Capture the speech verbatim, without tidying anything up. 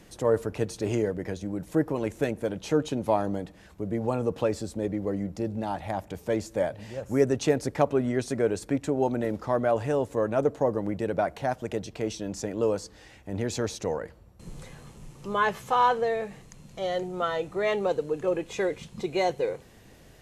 story for kids to hear, because you would frequently think that a church environment would be one of the places maybe where you did not have to face that. Yes. We had the chance a couple of years ago to speak to a woman named Carmel Hill for another program we did about Catholic education in Saint Louis, and here's her story. My father and my grandmother would go to church together.